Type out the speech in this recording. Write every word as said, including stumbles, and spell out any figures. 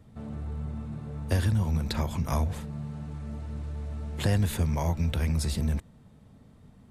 Erinnerungen tauchen auf. Pläne für morgen drängen sich in den